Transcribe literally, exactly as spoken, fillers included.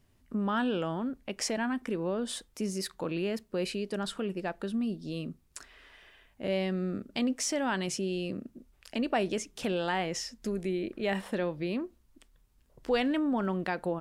μάλλον ξέραν ακριβώς τις δυσκολίες που έχει το να ασχοληθεί κάποιος με υγεία. Δεν ε, ξέρω αν εσύ... Είναι οι παγιές κελάες τούτοι οι άνθρωποι, που είναι μόνο κακό